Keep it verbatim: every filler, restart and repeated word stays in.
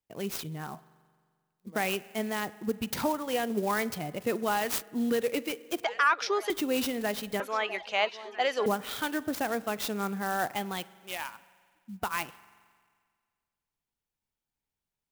At least you know, right? And that would be totally unwarranted. If it was, liter- if it, if the actual situation is that she doesn't like your kid, that is a one hundred percent reflection on her, and like, yeah, bye.